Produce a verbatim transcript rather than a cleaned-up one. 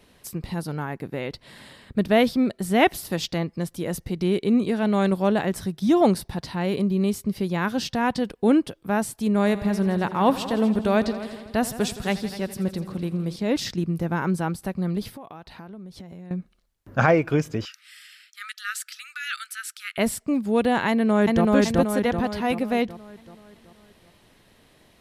Personal gewählt. Mit welchem Selbstverständnis die S P D in ihrer neuen Rolle als Regierungspartei in die nächsten vier Jahre startet und was die neue personelle Aufstellung bedeutet, das bespreche ich jetzt mit dem Kollegen Michael Schlieben. Der war am Samstag nämlich vor Ort. Hallo Michael. Hi, grüß dich. Ja, mit Lars Klingbeil und Saskia Esken wurde eine neue, eine neue Doppelspitze der Partei gewählt.